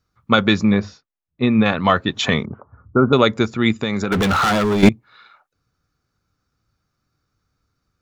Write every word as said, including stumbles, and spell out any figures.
my business in that market change. Those are like the three things that have been highly